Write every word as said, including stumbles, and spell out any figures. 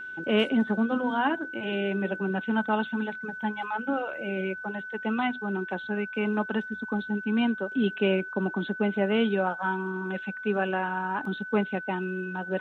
Eh, en segundo lugar, eh, mi recomendación a todas las familias que me están llamando eh, con este tema es, bueno, en caso de que no preste su consentimiento y que como consecuencia de ello hagan efectiva la consecuencia que han advertido